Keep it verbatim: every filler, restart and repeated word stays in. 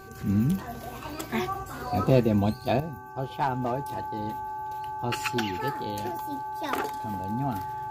응? cái để một chở họ sang nói chả chị họ xì đấy chị thằng đấy nhá